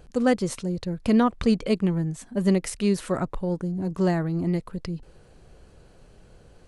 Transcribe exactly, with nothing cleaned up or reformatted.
The legislator cannot plead ignorance as an excuse for upholding a glaring iniquity.